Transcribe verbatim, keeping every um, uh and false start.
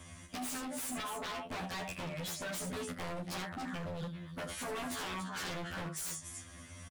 Inside the small white bucket gears there was a big old dark mahogany with four tall hollow posts.